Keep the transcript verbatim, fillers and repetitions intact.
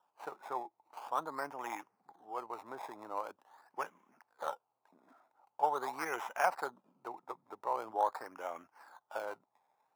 So, so fundamentally, what was missing, you know, it, when, uh, over the years after the, the, the Berlin Wall came down, uh,